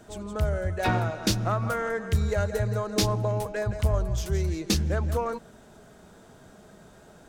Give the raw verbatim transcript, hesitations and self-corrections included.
Murder, a murder, and them don't know about them country. Them country.